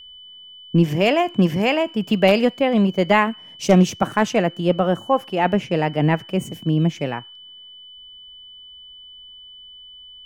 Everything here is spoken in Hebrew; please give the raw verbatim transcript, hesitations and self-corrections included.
נבהלת, נבהלת, היא תיבהל יותר אם היא תדע שהמשפחה שלה תהיה ברחוב, כי אבא שלה גנב כסף מאמא שלה.